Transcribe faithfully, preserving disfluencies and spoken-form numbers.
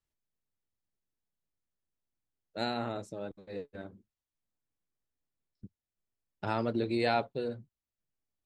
हाँ हाँ समझ गया। हाँ मतलब कि आप